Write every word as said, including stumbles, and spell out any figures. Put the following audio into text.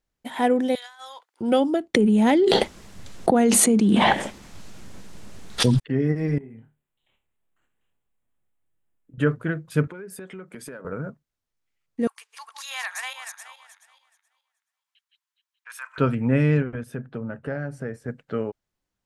Dejar un legado no material, ¿cuál sería? Ok. Yo creo que se puede ser lo que sea, ¿verdad? Lo que tú quieras. Excepto dinero, excepto una casa, excepto